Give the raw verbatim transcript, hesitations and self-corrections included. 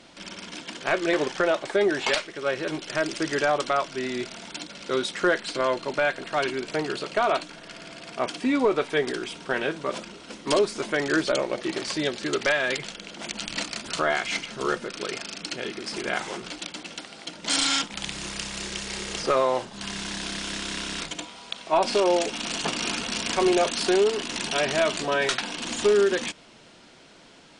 I haven't been able to print out the fingers yet because I hadn't, hadn't figured out about the those tricks, and I'll go back and try to do the fingers. I've got a, a few of the fingers printed, but most of the fingers, I don't know if you can see them through the bag, crashed horrifically. Yeah, you can see that one. So, also coming up soon, I have my third